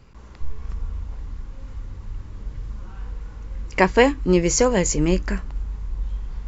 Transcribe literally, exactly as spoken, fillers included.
кафе невеселая семейка